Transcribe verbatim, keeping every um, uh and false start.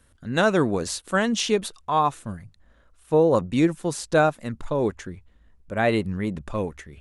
Another was Friendship's Offering, full of beautiful stuff and poetry, but I didn't read the poetry.